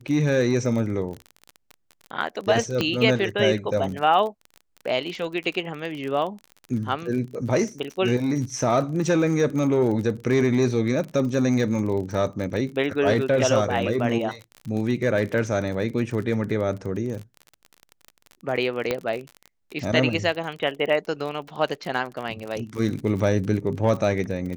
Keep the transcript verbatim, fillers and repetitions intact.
की है, ये समझ लो। हाँ तो बस जैसे ठीक अपनों है, ने फिर तो लिखा है इसको एकदम। बनवाओ, पहली शो की टिकट हमें भिजवाओ, हम बिल- भाई बिल्कुल रिलीज साथ में चलेंगे अपना लोग, जब प्री रिलीज होगी ना तब चलेंगे अपना लोग साथ में भाई। बिल्कुल बिल्कुल, राइटर्स चलो आ रहे हैं भाई, भाई, बढ़िया मूवी मूवी के राइटर्स आ रहे हैं भाई, कोई छोटी मोटी बात थोड़ी है बढ़िया बढ़िया भाई। इस है ना तरीके भाई। से अगर हम चलते रहे तो दोनों बहुत अच्छा नाम कमाएंगे भाई। बिल्कुल भाई, बिल्कुल बहुत आगे जाएंगे।